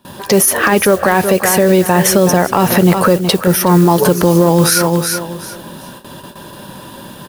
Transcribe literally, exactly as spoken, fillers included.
These hydrographic survey vessels are often equipped to perform multiple roles.